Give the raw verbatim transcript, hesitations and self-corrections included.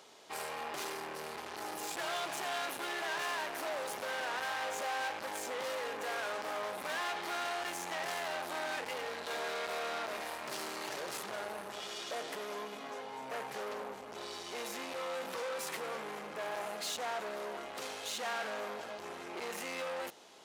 Sometimes when I close my eyes, I pretend I'm alright, but it's never enough. 'Cause my echo, echo, is your voice coming back? Shadow, shadow, is your